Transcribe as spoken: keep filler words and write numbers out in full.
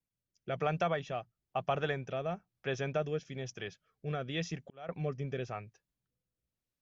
La planta baixa, a part de l'entrada, presenta dues finestres, una d'elles circular molt interessant.